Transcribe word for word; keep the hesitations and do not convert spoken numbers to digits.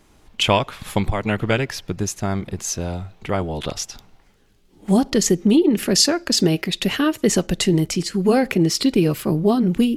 chalk from Partner Acrobatics, but this time it's uh, drywall dust. What does it mean for circus makers to have this opportunity to work in the studio for one week?